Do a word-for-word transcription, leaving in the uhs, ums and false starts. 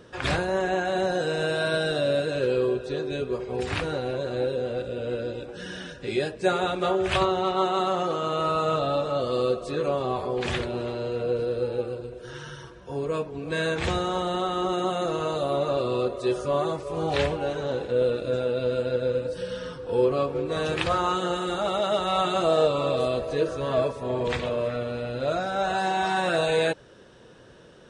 وتذبحونا يتامى وما تراعونا وربنا ما تخافونا وربنا ما تخافونا